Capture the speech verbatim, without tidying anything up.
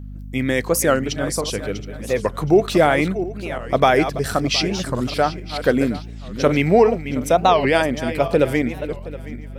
עם כוס יין ב-שנים עשר שקל, בקבוק יין הבית ב-חמישים וחמישה שקלים. עכשיו ממול נמצא בר יין שנקרא תל אביב,